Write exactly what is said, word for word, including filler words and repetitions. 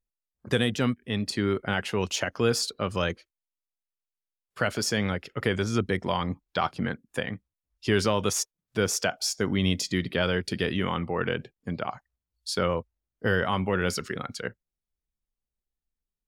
then I jump into an actual checklist of like prefacing like, okay, this is a big, long document thing. Here's all the, the steps that we need to do together to get you onboarded in Doc. So, or onboarded as a freelancer.